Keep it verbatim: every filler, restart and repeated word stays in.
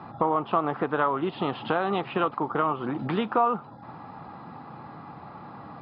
połączony hydraulicznie, szczelnie. W środku krąży glikol.